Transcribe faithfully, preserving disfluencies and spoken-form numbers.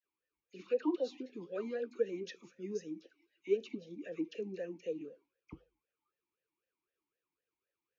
Il fréquente ensuite le Royal College of Music et étudie avec Kendall Taylor.